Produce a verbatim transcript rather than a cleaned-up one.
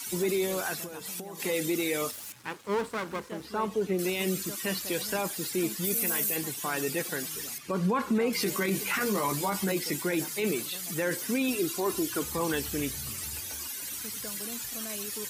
video as well as four K video. And also I've got some samples in the end to test yourself to see if you can identify the differences. But what makes a great camera or what makes a great image? There are three important components we need to